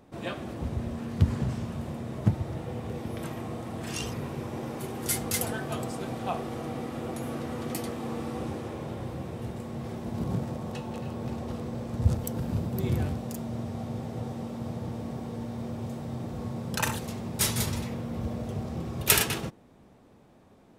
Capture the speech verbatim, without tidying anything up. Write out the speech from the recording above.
Yep. So here comes the cup. The, uh,